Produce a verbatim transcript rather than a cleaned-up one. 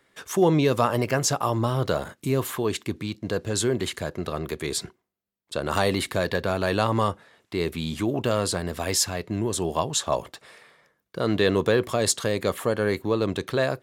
Vor mir war eine ganze Armada ehrfurchtgebietender Persönlichkeiten dran gewesen. Seine Heiligkeit der Dalai Lama, der wie Yoda seine Weisheiten nur so raushaut. Dann der Nobelpreisträger Frederick Willem de Klerk,